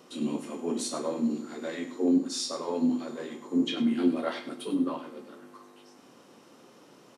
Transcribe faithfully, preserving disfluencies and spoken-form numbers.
فقل سلام علیکم. السلام علیکم جمیعا و رحمت الله و برکاته.